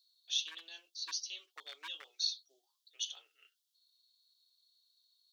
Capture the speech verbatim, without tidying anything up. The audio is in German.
erschienenen Systemprogrammierungsbuch entstanden.